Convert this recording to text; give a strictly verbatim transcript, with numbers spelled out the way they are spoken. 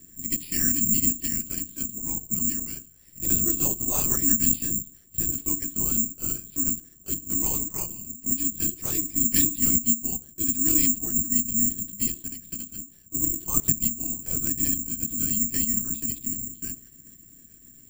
to get shared in media stereotypes that we're all familiar with. And as a result, a lot of our interventions tend to focus on uh, sort of like the wrong problem, which is to try and convince young people that it's really important to read the news and to be a civic citizen. But when you talk to people, as I did, this is a U K university student who said,